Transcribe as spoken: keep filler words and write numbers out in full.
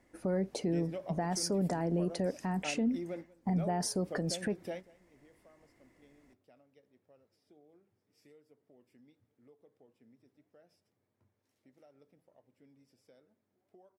refer to vasodilator action and vasoconstrictor. Cannot get the product sold. Sales of poultry meat, local poultry meat is depressed. People are looking for opportunities to sell. Pork